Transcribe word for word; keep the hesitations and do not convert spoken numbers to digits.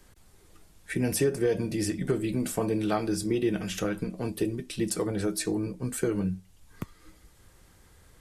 Finanziert werden diese überwiegend von den Landesmedienanstalten und den Mitgliedsorganisationen und Firmen.